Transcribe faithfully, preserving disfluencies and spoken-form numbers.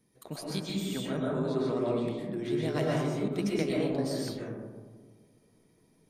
La Constitution impose aujourd'hui de généraliser cette expérimentation.